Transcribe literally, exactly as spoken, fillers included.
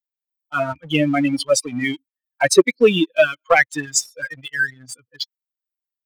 Um, again, my name is Wesley Newt. I typically uh, practice uh, in the areas of